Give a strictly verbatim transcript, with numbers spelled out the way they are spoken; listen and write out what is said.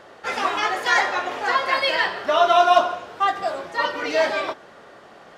चल जल्दी कर। जाओ जाओ जाओ। हाथ करो। चल कुड़िए।